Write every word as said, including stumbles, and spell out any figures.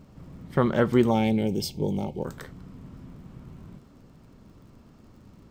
from every line or this will not work.